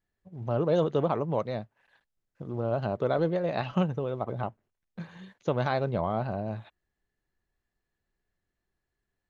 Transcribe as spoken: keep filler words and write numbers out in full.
Mà lúc đấy tôi, tôi mới học lớp một nha. Vừa hả tôi đã biết viết lấy áo tôi đã mặc đi học. Xong rồi hai con nhỏ hả,